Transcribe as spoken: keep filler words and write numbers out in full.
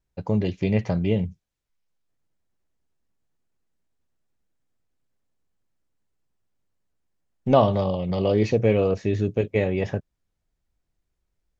con delfines también. No, no, no lo hice, pero sí supe que había esa.